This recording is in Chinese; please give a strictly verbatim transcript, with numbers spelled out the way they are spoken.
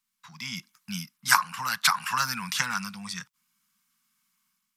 土地你养出来长出来那种天然的东西，